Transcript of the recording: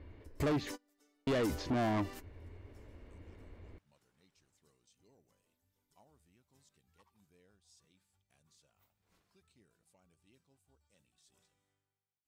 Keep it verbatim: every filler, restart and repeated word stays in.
Place eight now. Mother Nature throws your way. Our vehicles can get you there safe and sound. Click here to find a vehicle for any season.